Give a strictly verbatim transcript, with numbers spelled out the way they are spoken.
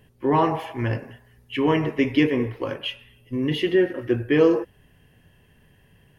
Bronfman joined the Giving Pledge, an initiative of the Bill